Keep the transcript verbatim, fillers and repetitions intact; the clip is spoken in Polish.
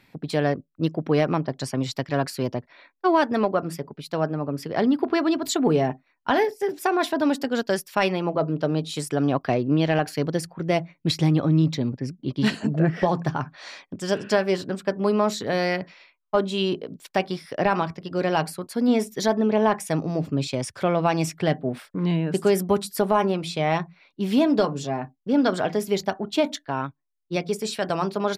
kupić, ale nie kupuję. Mam tak czasami, że się tak relaksuję, tak to ładne mogłabym sobie kupić, to ładne mogłabym sobie, ale nie kupuję, bo nie potrzebuję. Ale sama świadomość tego, że to jest fajne i mogłabym to mieć, jest dla mnie okej. Okay. Mnie relaksuje, bo to jest kurde myślenie o niczym, bo to jest jakaś głupota. Trzeba, wiesz, na przykład mój mąż... Yy, chodzi w takich ramach takiego relaksu, co nie jest żadnym relaksem, umówmy się, scrollowanie sklepów. Nie jest. Tylko jest bodźcowaniem się i wiem dobrze, wiem dobrze, ale to jest, wiesz, ta ucieczka. Jak jesteś świadoma, no to możesz